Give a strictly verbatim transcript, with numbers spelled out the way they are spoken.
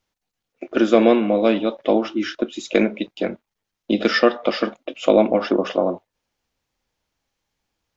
Берзаман малай ят тавыш ишетеп сискәнеп киткән, нидер шарт та шорт итеп салам ашый башлаган.